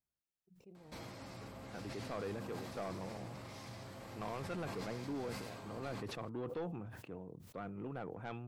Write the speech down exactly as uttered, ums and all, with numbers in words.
Khi mà tại vì cái trò đấy là kiểu cái trò nó nó rất là kiểu banh đua ấy, nó là cái trò đua top mà kiểu toàn lúc nào cũng ham